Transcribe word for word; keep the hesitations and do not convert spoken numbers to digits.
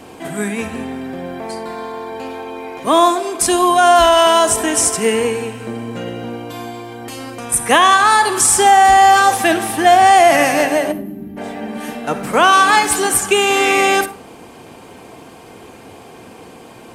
brings unto us this day. It's God Himself in flesh, a priceless gift.